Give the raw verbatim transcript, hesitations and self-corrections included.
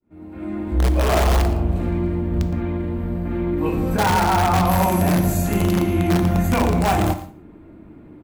Look down and see Snow White.